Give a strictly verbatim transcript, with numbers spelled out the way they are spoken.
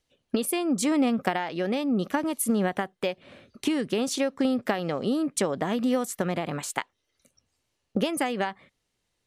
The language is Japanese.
にせんじゅうねんからよねんにかげつにわたって旧原子力委員会の委員長代理を務められました。現在は